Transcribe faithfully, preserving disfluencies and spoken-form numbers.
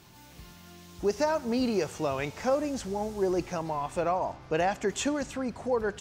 Without media flowing, coatings won't really come off at all. But after two or three quarter